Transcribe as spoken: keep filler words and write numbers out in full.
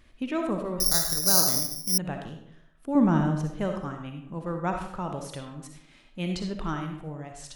He drove over with Arthur Weldon, in the buggy, four miles of hill climbing over rough cobblestones into the pine forest.